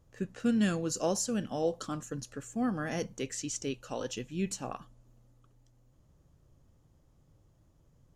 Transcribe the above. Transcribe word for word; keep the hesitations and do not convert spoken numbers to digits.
Pupuno was also an all-conference performer at Dixie State College of Utah.